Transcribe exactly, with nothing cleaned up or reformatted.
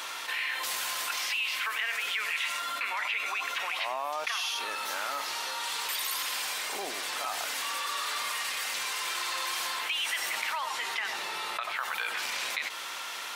Seized from enemy unit. Marking weak point. Oh, Go. shit, now. Oh, God. These is control system. Affirmative.